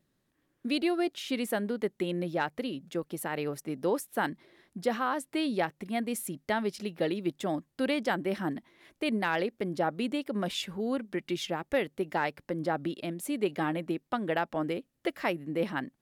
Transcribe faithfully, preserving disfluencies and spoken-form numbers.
Video ਵਿੱਚ ਸ਼੍ਰੀ ਸੰਧੂ ਤੇ ਤਿੰਨ ਯਾਤਰੀ, ਜੋ ਕਿ ਸਾਰੇ ਉਸ ਦੇ ਦੋਸਤ ਸਨ, ਜਹਾਜ਼ ਦੇ ਯਾਤਰੀਆਂ ਦੇ ਸੀਟਾਂ ਵਿਚਲੀ ਗਲੀ ਵਿੱਚੋਂ ਤੁਰੇ ਜਾਂਦੇ ਹਨ ਤੇ ਨਾਲੇ ਪੰਜਾਬੀ ਦੇ ਇੱਕ ਮਸ਼ਹੂਰ ਬ੍ਰਿਟਿਸ਼ ਰੈਪਰ ਤੇ ਗਾਇਕ ਪੰਜਾਬੀ ਐਮ ਸੀ ਦੇ ਗਾਣੇ ਦੇ ਭੰਗੜਾ ਪਾਉਂਦੇ ਦਿਖਾਈ ਦਿੰਦੇ ਹਨ।